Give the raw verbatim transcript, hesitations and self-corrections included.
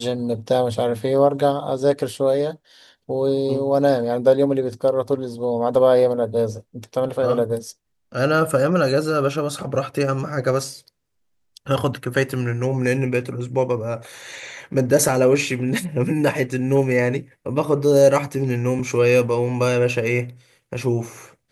جيم بتاع مش عارف ايه، وارجع اذاكر شوية و... مم. وانام. يعني ده اليوم اللي بيتكرر طول الاسبوع ما عدا بقى ايام الاجازة. انت بتعمل إيه في ايام اه، الاجازة؟ انا في ايام الاجازه يا باشا بصحى براحتي، اهم حاجه بس هاخد كفايتي من النوم، لان بقيت الاسبوع ببقى متداس على وشي من من ناحيه النوم يعني. باخد راحتي من النوم شويه، بقوم بقى يا باشا ايه، اشوف